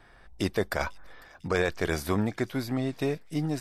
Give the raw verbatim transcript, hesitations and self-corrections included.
И така, бъдете разумни като змиите и не